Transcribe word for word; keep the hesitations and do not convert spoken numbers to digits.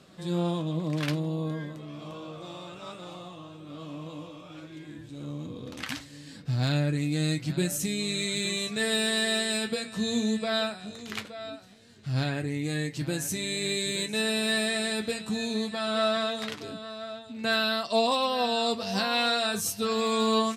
هر یک به سینه بکوبد، هر یک به سینه بکوبد، نه آب هست و